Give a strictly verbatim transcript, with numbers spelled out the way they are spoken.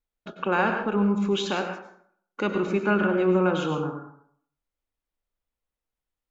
Clar per un fossat que aprofita el relleu de la zona.